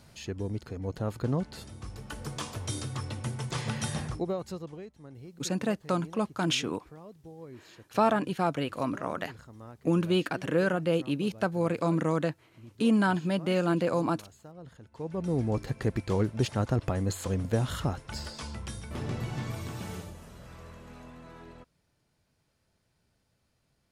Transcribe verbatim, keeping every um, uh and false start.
שבו מתקיימות ההפגנות. Och sen tretton klockan sju. Faran i fabrikområde. Undvik att röra dig i Vihtavuori-område innan meddelande om att